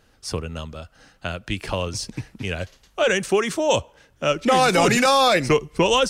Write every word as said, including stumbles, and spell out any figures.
sort of number uh, because, you know, I ain't forty-four. Uh, geez, nine ninety-nine. Spotlight